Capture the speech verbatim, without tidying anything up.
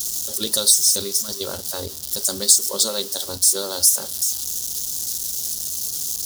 aplica el socialisme llibertari, que també suposa la intervenció de l'Estat.